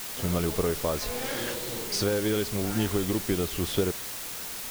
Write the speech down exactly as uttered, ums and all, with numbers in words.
smo imali u prvoj fazi. Sve videli smo u njihovoj grupi da su sve